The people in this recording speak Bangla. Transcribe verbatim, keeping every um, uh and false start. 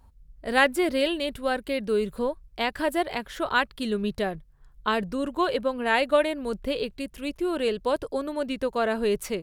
রাজ্যে রেল নেটওয়ার্কের দৈর্ঘ্য একহাজার, একশো আট কিলোমিটার, আর দুর্গ এবং রায়গড়ের মধ্যে একটি তৃতীয় রেলপথ অনুমোদিত করা হয়েছে।